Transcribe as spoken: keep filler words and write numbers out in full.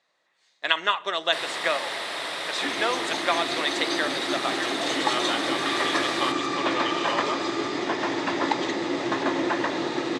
And I'm not going to let this go. Because who knows if God's going to take care of this stuff out here.